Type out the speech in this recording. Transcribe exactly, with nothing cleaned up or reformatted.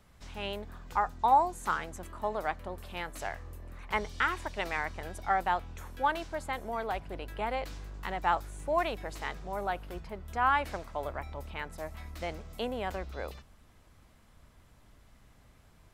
pain are all signs of colorectal cancer. And African Americans are about twenty percent more likely to get it and about forty percent more likely to die from colorectal cancer than any other group.